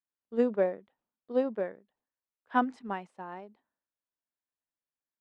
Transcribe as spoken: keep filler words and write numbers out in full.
Bluebird, bluebird, come to my side.